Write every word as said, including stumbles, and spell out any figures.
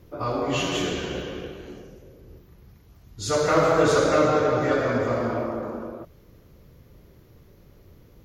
A ujrzycie. Zaprawdę, zaprawdę powiadam wam,